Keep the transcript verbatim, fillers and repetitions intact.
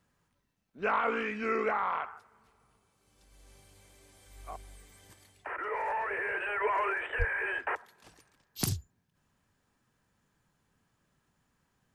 Yari Yurat!